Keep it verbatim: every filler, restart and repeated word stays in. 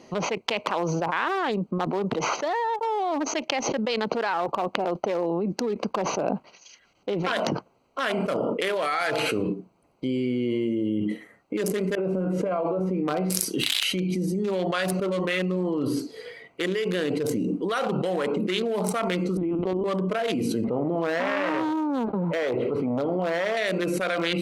Você quer causar uma boa impressão ou você quer ser bem natural? Qual que é o teu intuito com esse evento? Ah, ah então, eu acho que ia ser interessante ser algo assim, mais chiquezinho ou mais pelo menos elegante, assim. O lado bom é que tem um orçamentozinho todo ano pra isso, então não é... Ah. É, tipo assim, não é necessariamente